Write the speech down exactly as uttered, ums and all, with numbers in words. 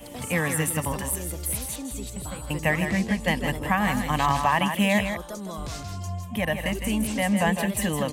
Irresistible. thirty-three percent with Prime on all body care. Get a fifteen stem bunch of tulips